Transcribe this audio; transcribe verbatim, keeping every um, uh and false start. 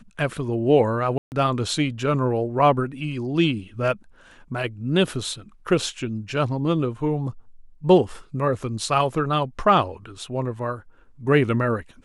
After the war, I went down to see General Robert E. Lee, that magnificent Christian gentleman of whom both North and South are now proud as one of our great Americans.